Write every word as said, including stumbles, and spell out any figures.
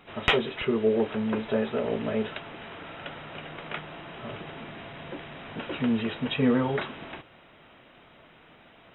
I suppose it's true of all of them these days. They're all made of the flimsiest materials.